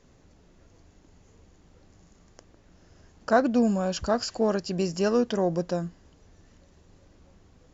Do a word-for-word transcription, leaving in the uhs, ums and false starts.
как думаешь как скоро тебе сделают робота